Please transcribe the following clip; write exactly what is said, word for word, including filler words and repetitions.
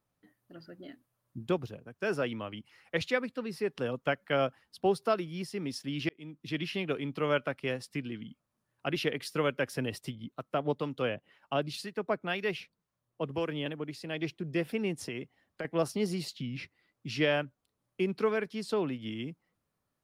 rozhodně. Dobře, tak to je zajímavý. Ještě abych to vysvětlil, tak spousta lidí si myslí, že, in, že když je někdo introvert, tak je stydlivý. A když je extrovert, tak se nestydí. A tam o tom to je. Ale když si to pak najdeš odborně, nebo když si najdeš tu definici, tak vlastně zjistíš, že introverti jsou lidi,